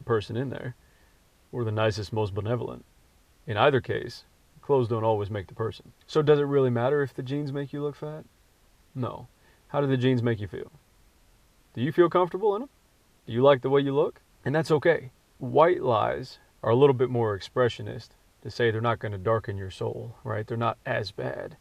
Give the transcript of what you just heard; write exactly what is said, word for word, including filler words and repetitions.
person in there, or the nicest, most benevolent. In either case, clothes don't always make the person. So does it really matter if the jeans make you look fat? No. How do the jeans make you feel? Do you feel comfortable in them? Do you like the way you look? And that's okay. White lies are a little bit more expressionist to say they're not going to darken your soul, right? They're not as bad.